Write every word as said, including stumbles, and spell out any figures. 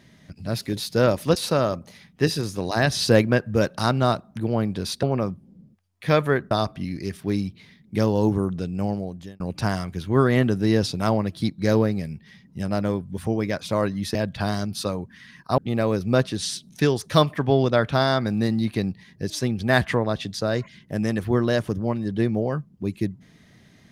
That's good stuff. Let's, uh, this is the last segment, but I'm not going to still want to cover it, stop you if we go over the normal general time, because we're into this and I want to keep going. And, you know, and I know before we got started, you said time. So I, you know, as much as feels comfortable with our time, and then you can, it seems natural, I should say. And then if we're left with wanting to do more, we could